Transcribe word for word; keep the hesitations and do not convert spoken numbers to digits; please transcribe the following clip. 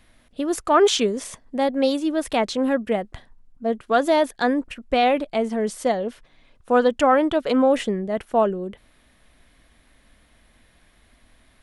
He was conscious that Maisie was catching her breath, but was as unprepared as herself for the torrent of emotion that followed.